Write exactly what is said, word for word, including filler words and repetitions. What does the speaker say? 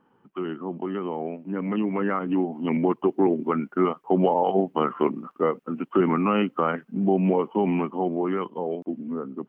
เคยเขาบ่ยังเอายังมาอยู่มายาอยู่ยังบ่ตกลงกันเถื่อเขาบ่เอาประชาชนก็มันจะเคยมันน้อยกายบ่เหมาะสมเขาบ่อยากเอากลุ่มเงินกับ